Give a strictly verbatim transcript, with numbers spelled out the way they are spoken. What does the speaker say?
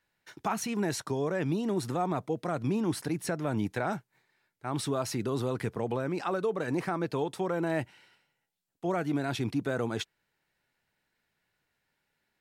Pasívne skóre mínus dva má Poprad, mínus tridsaťdva Nitra. Tam sú asi dosť veľké problémy, ale dobre, necháme to otvorené. Poradíme našim tipérom ešte.